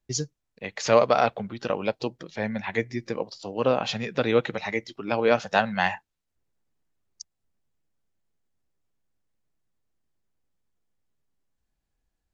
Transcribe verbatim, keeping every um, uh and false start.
يعني سواء بقى كمبيوتر او لابتوب، فاهم؟ الحاجات دي تبقى متطوره عشان يقدر يواكب الحاجات دي كلها ويعرف يتعامل معاها.